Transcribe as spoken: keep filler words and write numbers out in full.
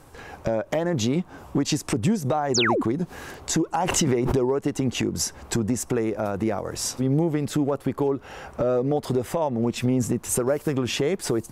uh, energy which is produced by the liquid to activate the rotating cubes to display uh, the hours. We move into what we call uh, montre de forme, which means it's a rectangle shape, so it's